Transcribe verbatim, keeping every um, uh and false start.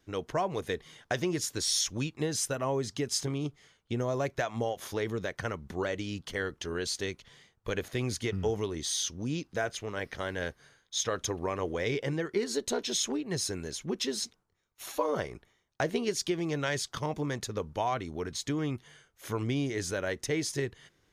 no problem with it. I think it's the sweetness that always gets to me. You know, I like that malt flavor, that kind of bready characteristic. But if things get mm. overly sweet, that's when I kind of start to run away. And there is a touch of sweetness in this, which is fine. I think it's giving a nice compliment to the body. What it's doing for me is that I taste it,